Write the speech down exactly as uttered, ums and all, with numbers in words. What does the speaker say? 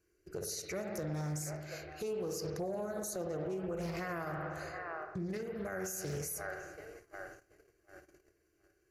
could strengthen us. He was born so that we would have new mercies